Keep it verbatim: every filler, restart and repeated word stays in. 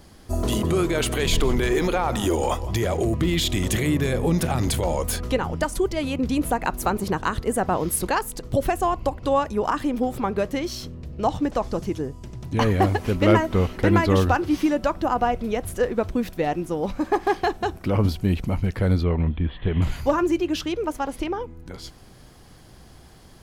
Die Bürgersprechstunde im Radio. Der O B steht Rede und Antwort. Genau, das tut er jeden Dienstag ab zwanzig nach acht, ist er bei uns zu Gast. Professor Doktor Joachim Hofmann-Göttich, noch mit Doktortitel. Ja, ja, der bleibt mal, doch, keine Sorge. Bin mal Sorge. gespannt, wie viele Doktorarbeiten jetzt äh, überprüft werden. So. Glauben Sie mir, ich mache mir keine Sorgen um dieses Thema. Wo haben Sie die geschrieben? Was war das Thema? Das